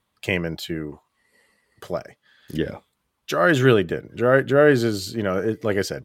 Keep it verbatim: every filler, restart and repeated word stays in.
came into play. Yeah. Jari's really didn't. Jari, Jari's is, you know, it, like I said,